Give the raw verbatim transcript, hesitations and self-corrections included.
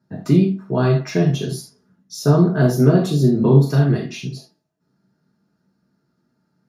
Deep, wide trenches, some as much as in both dimensions.